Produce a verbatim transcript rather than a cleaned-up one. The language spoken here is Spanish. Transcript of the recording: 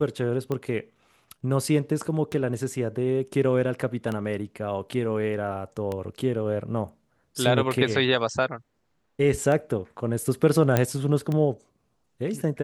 súper chéveres porque no sientes como que la necesidad de quiero ver al Capitán América o quiero ver a Thor o quiero ver, no, Claro, sino porque eso que, ya pasaron. exacto, con estos personajes es uno es como, "Ey, está